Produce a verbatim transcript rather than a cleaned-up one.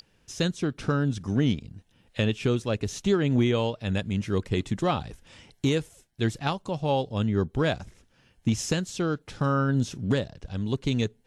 sensor turns green and it shows like a steering wheel, and that means you're okay to drive. If there's alcohol on your breath, the sensor turns red. I'm looking at